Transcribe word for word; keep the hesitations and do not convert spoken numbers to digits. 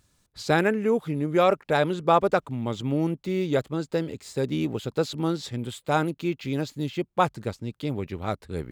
سینن لیوُکھ New York Times باپتھ اکھ مضمون تہِ یتھ منٛز تٔمۍ اقتصٲدی وسعتس منٛز ہندوستان کہِ چینس نِش پتھ گژھنٕکہِ کینٛہہ وجوٗہات ہٲوِ۔